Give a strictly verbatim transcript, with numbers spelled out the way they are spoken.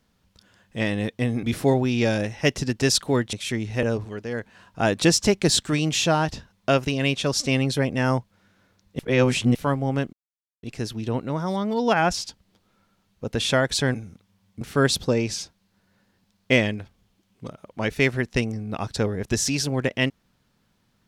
And and before we uh, head to the Discord, make sure you head over there. Uh, just take a screenshot of the N H L standings right now for a moment, because we don't know how long it will last. But the Sharks are in first place. And my favorite thing in October, if the season were to end